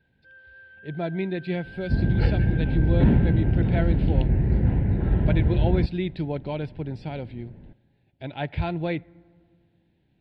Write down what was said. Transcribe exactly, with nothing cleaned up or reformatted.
It might mean that you have first to do something that you weren't maybe preparing for, but it will always lead to what God has put inside of you. And I can't wait